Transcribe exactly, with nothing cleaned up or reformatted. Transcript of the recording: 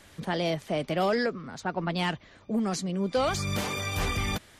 González Terol nos va a acompañar unos minutos.